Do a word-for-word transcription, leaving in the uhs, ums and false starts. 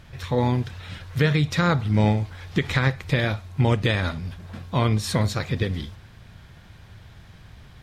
rendent véritablement de caractère moderne en sciences académiques.